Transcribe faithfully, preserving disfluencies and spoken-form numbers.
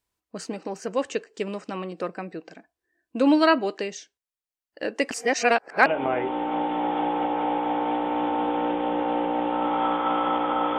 усмехнулся Вовчик, кивнув на монитор компьютера. Думал, работаешь. Ты